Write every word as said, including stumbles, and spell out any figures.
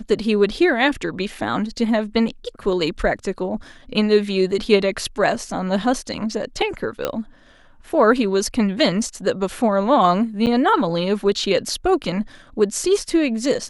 that he would hereafter be found to have been equally practical in the view that he had expressed on the hustings at Tankerville. For he was convinced that before long the anomaly of which he had spoken would cease to exist